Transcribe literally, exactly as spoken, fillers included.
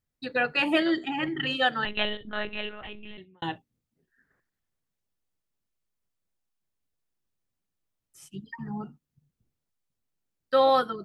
Yo creo que es el, es el río, no en el, no en el, en el mar. Sí, amor. Todo,